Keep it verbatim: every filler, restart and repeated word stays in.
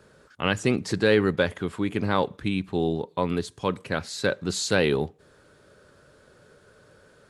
And I think today, Rebecca, if we can help people on this podcast set the sail,